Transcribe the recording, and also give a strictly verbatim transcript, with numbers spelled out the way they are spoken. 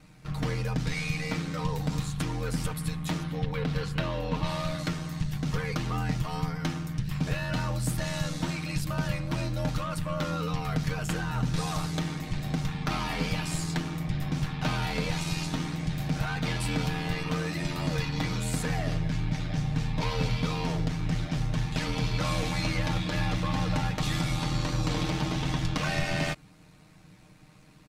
Equate a bleeding nose to a substitute for when there's no harm. Break my arm, and I would stand weakly smiling with no cause for alarm. Cause I thought, ah yes, ah yes, I get to hang with you. And you said, oh no, you know we have never liked you.